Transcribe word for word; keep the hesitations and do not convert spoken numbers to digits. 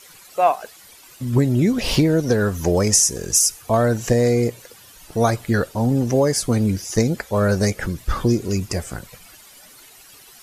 God. When you hear their voices, are they like your own voice when you think, or are they completely different?